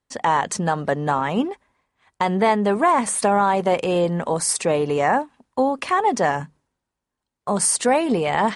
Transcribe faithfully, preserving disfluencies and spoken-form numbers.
at number nine, and then the rest are either in Australia or Canada. Australia